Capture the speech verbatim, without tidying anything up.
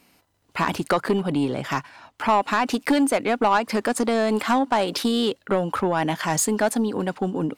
พระอาทิตย์ก็ขึ้นพอดีเลยค่ะพอพระอาทิตย์ขึ้นเสร็จเรียบร้อยเธอก็จะเดินเข้าไปที่โรงครัวนะคะซึ่งก็จะมีอุณหภูมิ